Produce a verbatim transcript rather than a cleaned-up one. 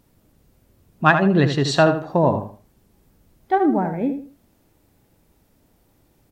My English is so poor. Don't worry.